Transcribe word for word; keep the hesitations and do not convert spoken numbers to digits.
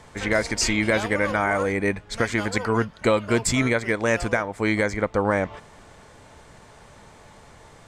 As you guys can see, you guys are getting annihilated. Especially if it's a good, good, good team, you guys get lanced with that before you guys get up the ramp.